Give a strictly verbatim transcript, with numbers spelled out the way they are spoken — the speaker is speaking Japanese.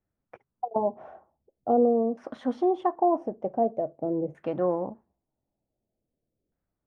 あの、あの、そ初心者コースって書いてあったんですけど、